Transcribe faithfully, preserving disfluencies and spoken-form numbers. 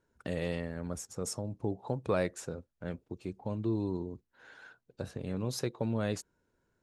É uma sensação um pouco complexa, né? Porque quando, assim, eu não sei como é